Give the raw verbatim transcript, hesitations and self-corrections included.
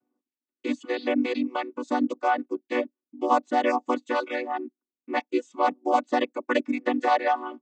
ਇਸ ਵੇਲੇ ਮੇਰੀ ਮਨਪਸੰਦ ਦੁਕਾਨ ਉੱਤੇ ਬਹੁਤ ਸਾਰੇ ਆਫਰਸ ਚੱਲ ਰਹੇ ਹਨ। ਮੈਂ ਇਸ ਵਾਰ ਬਹੁਤ ਸਾਰੇ ਕੱਪੜੇ ਖਰੀਦਣ ਜਾ ਰਿਹਾ ਹਾਂ।